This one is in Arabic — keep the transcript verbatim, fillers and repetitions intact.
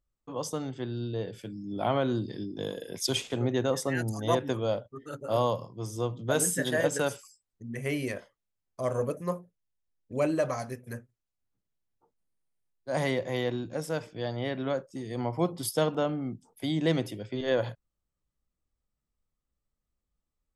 اصلا في ال- في العمل ال- السوشيال ميديا ده اصلا هي ان هي تقربنا. بتبقى. اه بالظبط، طب بس انت شايف للاسف. ان هي قربتنا ولا بعدتنا؟ لا، هي هي للاسف يعني هي دلوقتي المفروض تستخدم في ليميت، يبقى في